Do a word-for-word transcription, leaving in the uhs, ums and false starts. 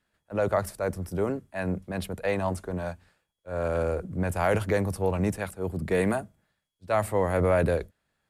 een leuke activiteit om te doen. En mensen met één hand kunnen uh, met de huidige gamecontroller niet echt heel goed gamen. Dus daarvoor hebben wij de